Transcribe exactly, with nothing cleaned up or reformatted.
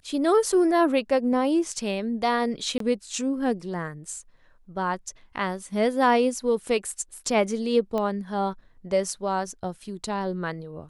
She no sooner recognized him than she withdrew her glance. But as his eyes were fixed steadily upon her, this was a futile maneuver.